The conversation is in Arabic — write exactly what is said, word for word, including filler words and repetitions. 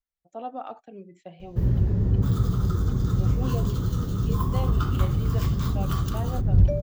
الطلبة أكتر ما بيتفهّموا، يعني ال ال المفهوم ده بيكون جدًا لذيذة في الشرح، فاهمة؟ ف